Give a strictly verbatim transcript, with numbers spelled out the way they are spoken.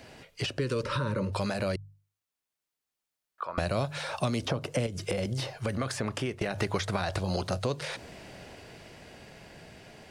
És például ott három kamera, kamera, ami csak egy-egy, vagy maximum két játékost váltva mutatott.